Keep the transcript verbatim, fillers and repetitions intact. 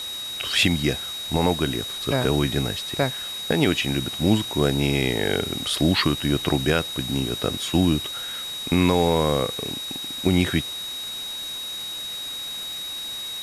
в семье много лет, в цирковой так. династии. Так. Они очень любят музыку, они слушают ее, трубят под нее, танцуют. Но у них ведь